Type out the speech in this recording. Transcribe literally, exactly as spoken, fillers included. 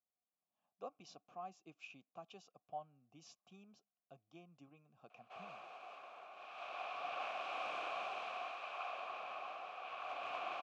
Don't be surprised if she touches upon these themes again during her campaign.